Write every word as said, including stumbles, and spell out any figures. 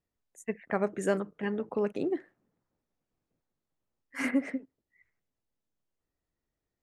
Você ficava pisando o pé no coleguinha?